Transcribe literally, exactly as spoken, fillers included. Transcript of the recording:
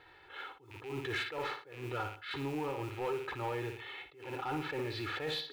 und bunte Stoffbänder, Schnur und Wollknäuel, deren Anfänge sie fest